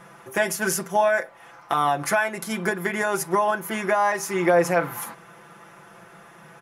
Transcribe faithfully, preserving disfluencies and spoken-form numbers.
Thanks for the support. I'm trying to keep good videos growing for you guys, so you guys have